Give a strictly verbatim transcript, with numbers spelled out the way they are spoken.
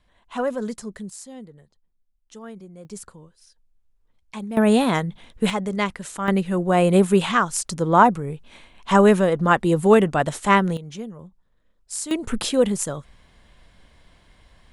however little concerned in it, joined in their discourse. And Marianne, who had the knack of finding her way in every house to the library, however it might be avoided by the family in general, soon procured herself